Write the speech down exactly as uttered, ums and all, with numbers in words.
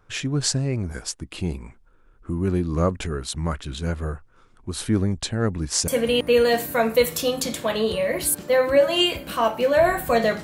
She was saying this. The king, who really loved her as much as ever, was feeling terribly sad. They live from fifteen to twenty years. They're really popular for their